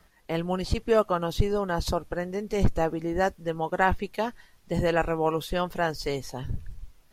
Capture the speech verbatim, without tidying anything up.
El municipio ha conocido una sorprendente estabilidad demográfica desde la Revolución Francesa.